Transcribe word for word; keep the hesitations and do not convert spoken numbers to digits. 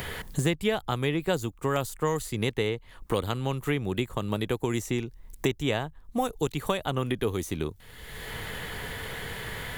যেতিয়া আমেৰিকা যুক্তৰাষ্ট্ৰৰ চিনেটে প্ৰধানমন্ত্ৰী মোদীক সন্মানিত কৰিছিল তেতিয়া মই অতিশয় আনন্দিত হৈছিলোঁ।